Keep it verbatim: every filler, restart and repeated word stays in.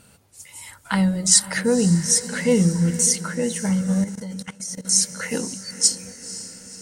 I was screwing the screw with the screwdriver, then I said screw it.